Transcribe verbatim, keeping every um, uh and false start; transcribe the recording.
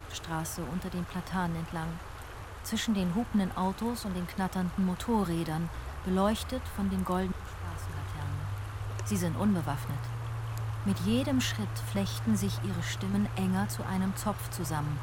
Straße unter den Platanen entlang, zwischen den hupenden Autos und den knatternden Motorrädern, beleuchtet von den goldenen Straßenlaternen. Sie sind unbewaffnet. Mit jedem Schritt flechten sich ihre Stimmen enger zu einem Zopf zusammen.